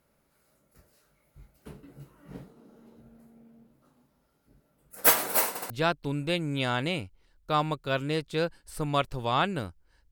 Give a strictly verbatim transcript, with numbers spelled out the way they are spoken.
जां तुं'दे ञ्याणे कम्म करने च समर्थवान न,